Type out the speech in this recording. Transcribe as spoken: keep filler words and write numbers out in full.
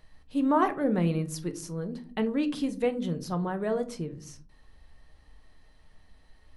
He might remain in Switzerland and wreak his vengeance on my relatives.